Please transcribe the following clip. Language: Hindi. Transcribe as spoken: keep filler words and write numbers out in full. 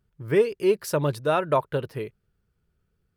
वे एक समझदार डॉक्टर थे।